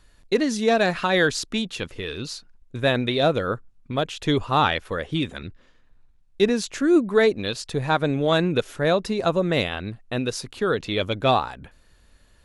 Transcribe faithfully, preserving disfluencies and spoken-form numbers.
It is yet a higher speech of his than the other, much too high for a heathen. It is true greatness to have in one the frailty of a man and the security of a God.